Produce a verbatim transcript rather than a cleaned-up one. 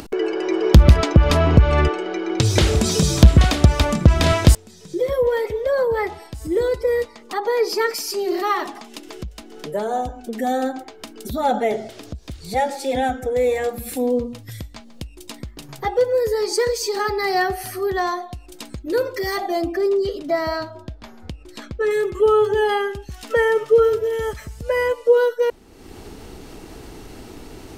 Leeuwen, Leeuwen, Lotte, aber Jacques Chirac. Ga, ga, Zwabet, Jacques Chirac le ya fou. Abin maza Jacques Chirac na ya fula. Nunca ben kunida. Memboga, memboga, memboga.